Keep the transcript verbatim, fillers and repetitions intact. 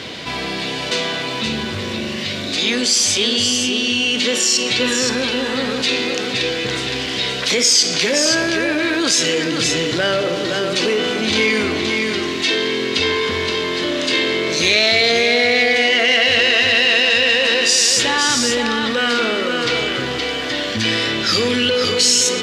You see this girl, this girl's in love with you. Yes, I'm in love. Who looks